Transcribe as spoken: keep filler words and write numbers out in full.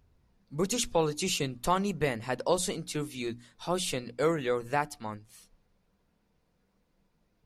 British politician Tony Benn had also interviewed Hussein earlier that month.